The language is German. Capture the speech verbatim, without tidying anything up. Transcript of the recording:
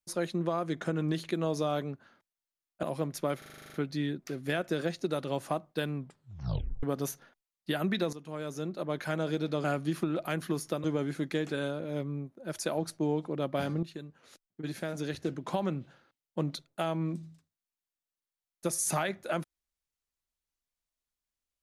ausreichend war. Wir können nicht genau sagen, auch im Zweifel die, der Wert der Rechte darauf hat, denn über das die Anbieter so teuer sind, aber keiner redet darüber, wie viel Einfluss dann über wie viel Geld der ähm, F C Augsburg oder Bayern München über die Fernsehrechte bekommen. Und ähm, das zeigt einfach